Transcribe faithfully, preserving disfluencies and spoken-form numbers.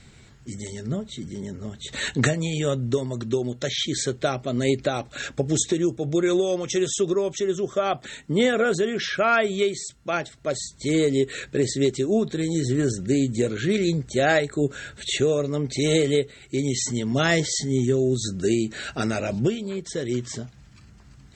И день и ночь, и день и ночь. Гони ее от дома к дому, тащи с этапа на этап, по пустырю, по бурелому, через сугроб, через ухаб. Не разрешай ей спать в постели при свете утренней звезды. Держи лентяйку в черном теле и не снимай с нее узды. Она рабыня и царица.